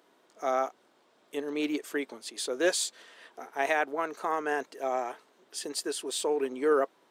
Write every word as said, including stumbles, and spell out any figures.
uh, intermediate frequency. So this, uh, I had one comment, uh, since this was sold in Europe,